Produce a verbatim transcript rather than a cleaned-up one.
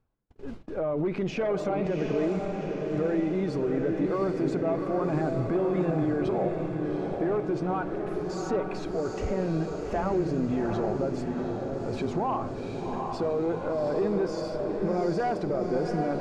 Uh, we can show scientifically very easily that the Earth is about four and a half billion years old. The Earth is not six or ten thousand years old. That's that's just wrong. So uh, in this, when I was asked about this, and that